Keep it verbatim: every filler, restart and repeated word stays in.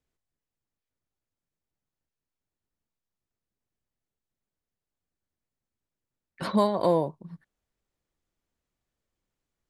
어, 어.